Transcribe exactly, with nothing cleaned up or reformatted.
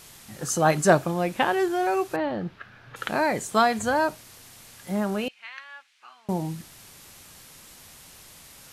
It slides up. I'm like, how does it open? Alright, slides up. And we have foam.